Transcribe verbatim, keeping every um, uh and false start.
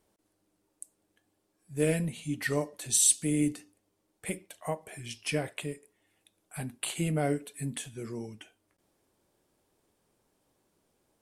Then he dropped his spade, picked up his jacket, and came out into the road.